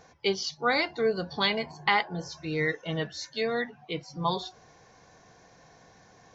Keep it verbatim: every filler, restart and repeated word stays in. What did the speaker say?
It spread through the planet's atmosphere and obscured its most